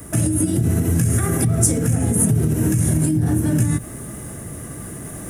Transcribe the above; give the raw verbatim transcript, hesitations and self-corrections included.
Crazy, I got you crazy. You love a man.